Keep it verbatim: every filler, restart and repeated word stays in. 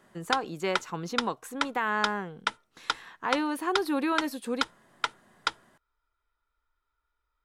그래서 이제 점심 먹습니다. 아유, 산후조리원에서 조리